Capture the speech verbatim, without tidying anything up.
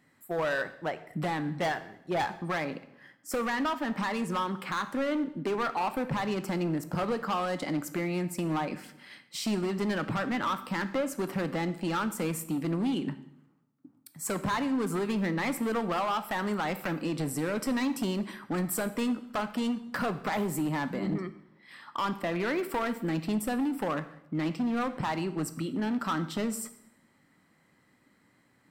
for like them. Them, yeah. Right. So Randolph and Patty's mom, Catherine, they were all for Patty attending this public college and experiencing life. She lived in an apartment off campus with her then fiance, Stephen Weed. So Patty was living her nice little well-off family life from ages zero to nineteen when something fucking crazy happened. Mm-hmm. On February fourth, nineteen seventy-four, nineteen-year-old Patty was beaten unconscious